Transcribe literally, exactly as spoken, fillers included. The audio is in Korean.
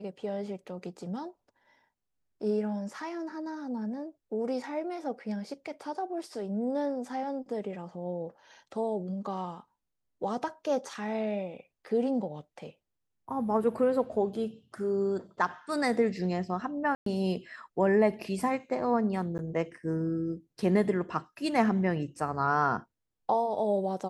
되게 비현실적이지만 이런 사연 하나하나는 우리 삶에서 그냥 쉽게 찾아볼 수 있는 사연들이라서 더 뭔가 와닿게 잘 그린 것 같아. 아, 맞아. 그래서 거기 그 나쁜 애들 중에서 한 명이 원래 귀살대원이었는데 그 걔네들로 바뀐 애 한 명 있잖아. 어, 어, 맞아.